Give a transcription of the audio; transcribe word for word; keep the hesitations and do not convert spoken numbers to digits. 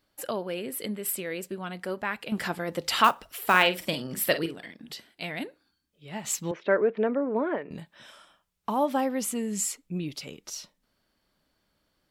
As always, in this series, we want to go back and cover the top five things that we learned. Erin? Yes, we'll start with number one. All viruses mutate.